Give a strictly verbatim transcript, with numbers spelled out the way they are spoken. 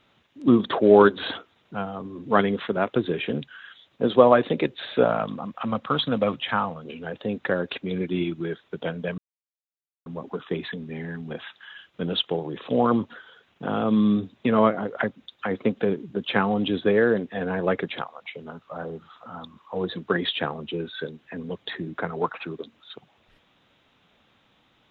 move towards um, running for that position. As well, I think it's, um, I'm, I'm a person about challenge, and I think our community with the pandemic and what we're facing there and with municipal reform, um, you know, I, I, I think that the challenge is there, and, and I like a challenge, and I've, I've um, always embraced challenges and, and look to kind of work through them. So.